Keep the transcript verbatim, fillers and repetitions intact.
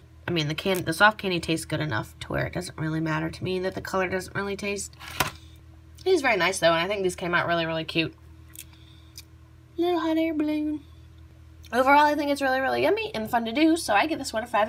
I mean, the can the soft candy tastes good enough to where it doesn't really matter to me that the color doesn't really taste. It is very nice, though, and I think these came out really, really cute. Little hot air balloon. Overall, I think it's really, really yummy and fun to do, so I give this one a five.